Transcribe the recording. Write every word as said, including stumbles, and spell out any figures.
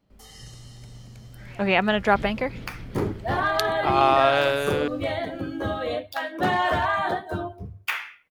Okay, I'm gonna drop anchor. Uh...